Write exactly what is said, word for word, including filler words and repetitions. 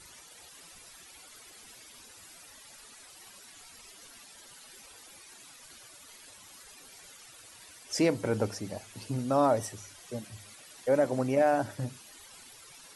Siempre tóxica, no a veces, siempre. Es una comunidad,